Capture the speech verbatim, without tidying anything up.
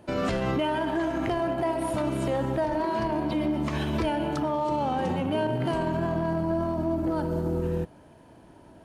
Me arranca da sociedade, me acolhe, me acalma.